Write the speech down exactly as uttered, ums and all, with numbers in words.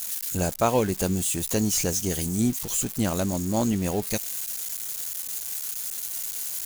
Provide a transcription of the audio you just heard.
La parole est à Monsieur Stanislas Guerini, pour soutenir l'amendement numéro quatre.